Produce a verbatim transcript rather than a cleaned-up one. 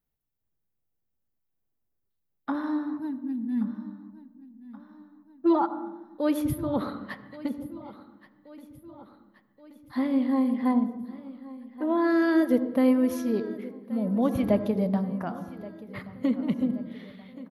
ああ、うんうんうん。うわ、美味しそう。はいはいはい。うわー、絶対美味しい。もう文字だけでなんか